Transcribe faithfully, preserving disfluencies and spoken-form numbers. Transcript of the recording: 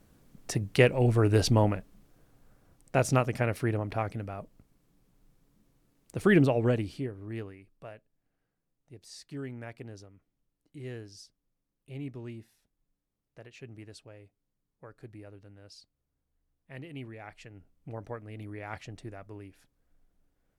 to get over this moment. That's not the kind of freedom I'm talking about. The freedom's already here, really, but the obscuring mechanism is any belief that it shouldn't be this way, or it could be other than this, and any reaction, more importantly, any reaction to that belief.